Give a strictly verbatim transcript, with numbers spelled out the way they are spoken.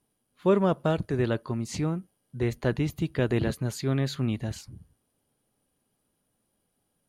Forma parte de la Comisión de Estadística de las Naciones Unidas.